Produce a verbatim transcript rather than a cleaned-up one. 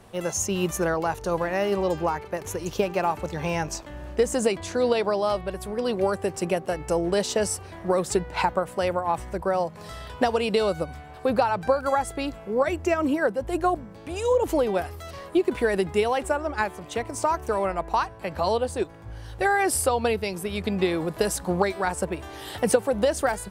The seeds that are left over and any little black bits that you can't get off with your hands. This is a true labor of love, but it's really worth it to get that delicious roasted pepper flavor off the grill. Now, what do you do with them? We've got a burger recipe right down here that they go beautifully with. You can puree the daylights out of them, add some chicken stock, throw it in a pot, and call it a soup. There is so many things that you can do with this great recipe. And so for this recipe,